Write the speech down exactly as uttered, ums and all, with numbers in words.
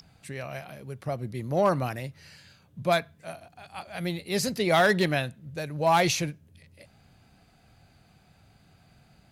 You know, it would probably be more money. But, uh, I mean, isn't the argument that why should